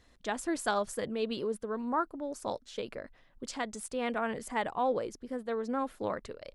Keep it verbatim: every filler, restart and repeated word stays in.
Jess herself said maybe it was the remarkable salt shaker, which had to stand on its head always because there was no floor to it.